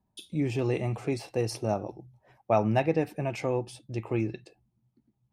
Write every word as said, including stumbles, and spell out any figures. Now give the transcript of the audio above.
usually increase this level, while negative inotropes decrease it.